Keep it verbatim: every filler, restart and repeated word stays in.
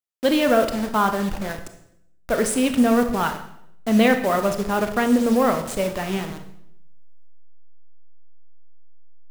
Lydia wrote to her father and parents, but received no reply, and therefore was without a friend in the world save Diana.